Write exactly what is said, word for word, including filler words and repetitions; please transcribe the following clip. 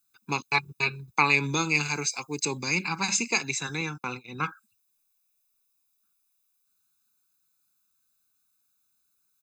Makanan Palembang yang harus aku cobain apa sih Kak di sana yang paling enak?